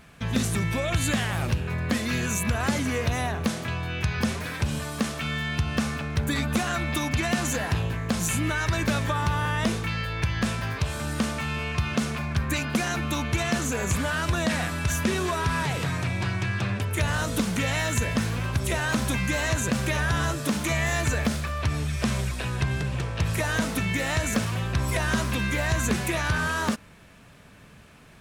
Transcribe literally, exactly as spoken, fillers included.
Ісус кожен пізнає. Ти come together, з нами давай. Ти come together, з нами співай. Come together, come together, come together. Come together, come together, come.